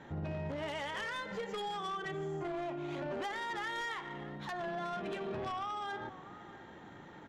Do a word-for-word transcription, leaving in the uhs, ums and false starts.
I just wanna say that I, I love you more.